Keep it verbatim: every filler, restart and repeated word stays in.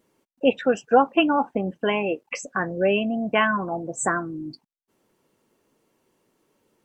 It was dropping off in flakes and raining down on the sand.